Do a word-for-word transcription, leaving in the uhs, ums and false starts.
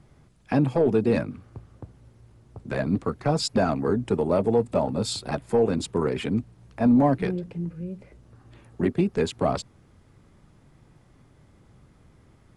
and hold it in. Then percuss downward to the level of dullness at full inspiration and mark it. You can breathe. Repeat this process.